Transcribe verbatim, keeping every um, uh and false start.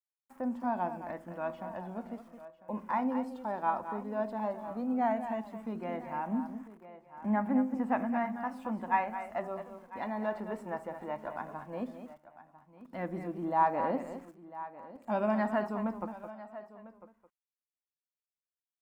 teurer sind als in Deutschland, also wirklich um einiges teurer, obwohl die Leute halt weniger als halb so viel Geld haben. Und dann finde ich das halt manchmal fast schon dreist, also die anderen Leute wissen das ja vielleicht auch einfach nicht, äh, wieso die Lage ist. Aber wenn man das halt so mitbekommt,